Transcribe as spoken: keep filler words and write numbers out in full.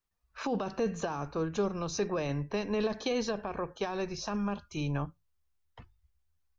Fu battezzato il giorno seguente nella chiesa parrocchiale di San Martino.